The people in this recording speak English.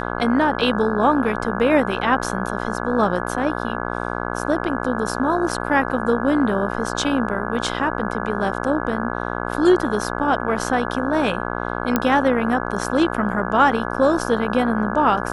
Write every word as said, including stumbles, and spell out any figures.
and not able longer to bear the absence of his beloved Psyche, slipping through the smallest crack of the window of his chamber, which happened to be left open, flew to the spot where Psyche lay, and gathering up the sleep from her body, closed it again in the box,